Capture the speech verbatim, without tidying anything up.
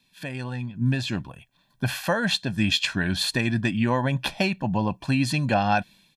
failing miserably. The first of these truths stated that you are incapable of pleasing God